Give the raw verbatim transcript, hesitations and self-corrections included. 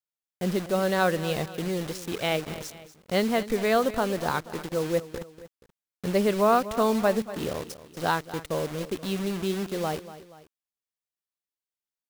and had gone out in the afternoon to see Agnes, and had prevailed upon the doctor to go with her. And they had walked home by the fields, the doctor told me, the evening being delightful.